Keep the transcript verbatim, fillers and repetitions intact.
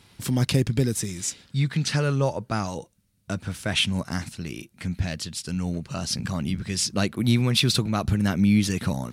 for my capabilities. You can tell a lot about a professional athlete compared to just a normal person, can't you? Because like even when she was talking about putting that music on,